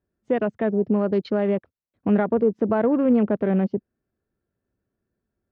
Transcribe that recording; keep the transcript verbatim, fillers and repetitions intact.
«Сэр», — рассказывает молодой человек, — «он работает с оборудованием, которое носит